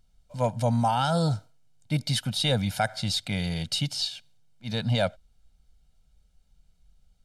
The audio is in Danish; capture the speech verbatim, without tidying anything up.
hvor, hvor meget, det diskuterer vi faktisk øh, tit i den her